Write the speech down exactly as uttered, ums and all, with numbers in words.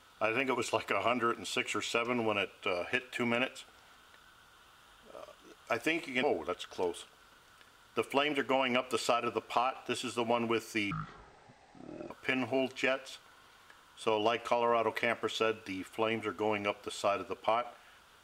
I think it was like a hundred and six or seven when it uh, hit two minutes. Uh, I think you can, oh, that's close. The flames are going up the side of the pot. This is the one with the pinhole jets. So like Colorado Camper said, the flames are going up the side of the pot.